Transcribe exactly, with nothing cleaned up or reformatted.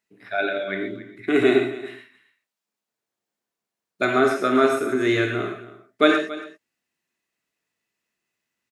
Jala, güey. Están más están más sencillas, ¿no? ¿Cuál cuál?